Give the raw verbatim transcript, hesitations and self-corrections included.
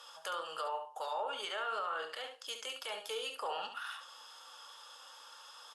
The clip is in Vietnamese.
tường gỗ cổ gì đó, rồi các chi tiết trang trí cũng